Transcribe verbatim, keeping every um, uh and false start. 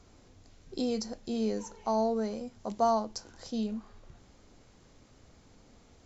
It is always about him.